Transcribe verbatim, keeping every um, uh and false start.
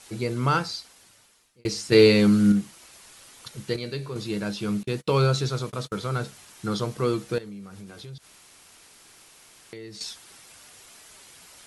alguien más, este, teniendo en consideración que todas esas otras personas no son producto de mi imaginación. Es